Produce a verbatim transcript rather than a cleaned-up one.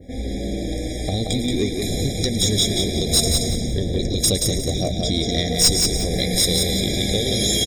I'll give you a quick demonstration of what looks like the hotkey and see if it's recording. So here we go.